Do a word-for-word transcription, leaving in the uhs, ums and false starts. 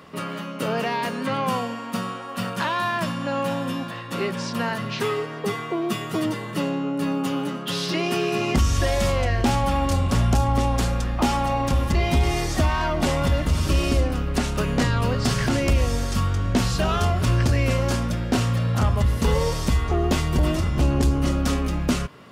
but I know, I know it's not true. She said all things I wanna hear, but now it's clear, so clear, I'm a fool.